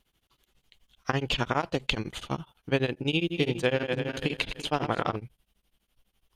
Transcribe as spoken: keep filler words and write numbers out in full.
Ein Karatekämpfer wendet nie denselben Trick zweimal an.